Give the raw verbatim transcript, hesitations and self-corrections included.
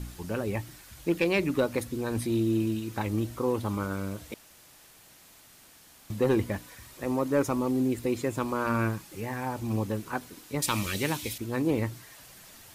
udahlah ya. Ini kayaknya juga castingan si Time Micro sama model ya, Time Model sama Mini Station sama ya Modern Art ya, sama aja lah castingannya ya.